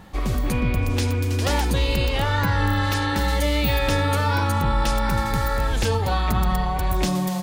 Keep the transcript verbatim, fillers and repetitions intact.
Let me hide in your arms a while.